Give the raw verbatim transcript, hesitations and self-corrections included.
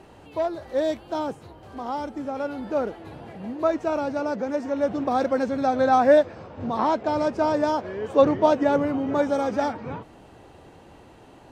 पण एक तास महाआरती झाल्यानंतर मुंबईचा राजाला गणेश गल्लीतून बाहेर पडण्यासाठी लागलेला आहे। महाकालाच्या या स्वरूपात यावेळी मुंबईचा राजा